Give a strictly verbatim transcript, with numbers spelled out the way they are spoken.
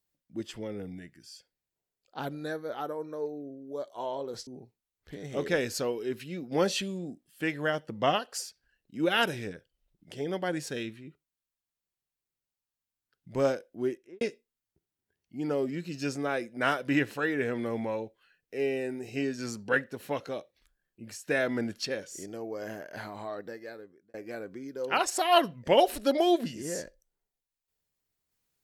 which one of them niggas? I never, I don't know what all is Pinhead. Okay, so if you, once you figure out the box, you out of here. Can't nobody save you. But with it, you know, you could just like not be afraid of him no more, and he'll just break the fuck up. You can stab him in the chest. You know what? How hard that gotta that gotta be though. I saw both of the movies. Yeah.